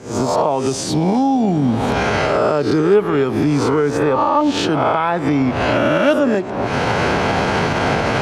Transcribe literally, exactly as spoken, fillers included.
Oh, the smooth uh, delivery of these words. They are punctured by the rhythmic